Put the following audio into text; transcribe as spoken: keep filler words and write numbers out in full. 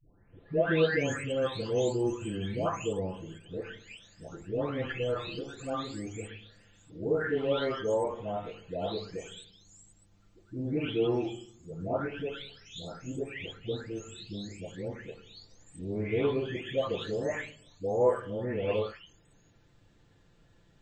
Movimentations and all those who do not belong to the church want to join themselves to this congregation to worship whatever God has established them. Even though the mothership want either to splinter things against it, we will this accept a prayer or any other